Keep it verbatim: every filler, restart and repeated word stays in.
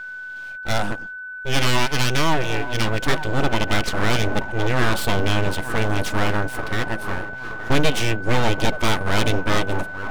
Uh, you know, and I know, you, you know, we talked a little bit about your writing, but you're also known as a freelance writer and photographer. When did you really get that writing bug in the